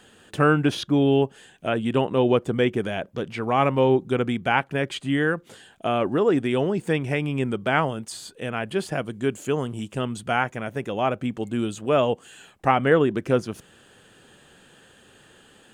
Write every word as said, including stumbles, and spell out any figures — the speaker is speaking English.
Turn to school. Uh, you don't know what to make of that. But Geronimo going to be back next year. Uh, really, the only thing hanging in the balance, and I just have a good feeling he comes back, and I think a lot of people do as well, primarily because of